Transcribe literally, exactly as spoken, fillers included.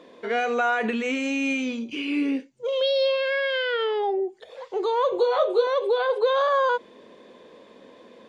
लाडली गो गो गो गो गो